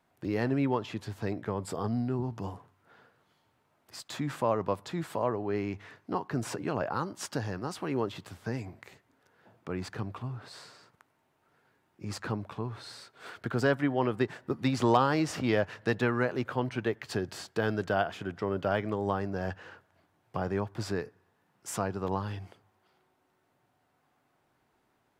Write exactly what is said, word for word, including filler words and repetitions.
The enemy wants you to think God's unknowable. He's too far above, too far away. Not cons- You're like ants to him. That's what he wants you to think. But he's come close. He's come close. Because every one of the, these lies here, they're directly contradicted down the, di- I should have drawn a diagonal line there, by the opposite side of the line.